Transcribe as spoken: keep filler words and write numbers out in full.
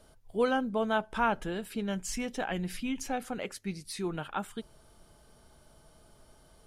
Roland Bonaparte finanzierte eine Vielzahl von Expeditionen nach Afrika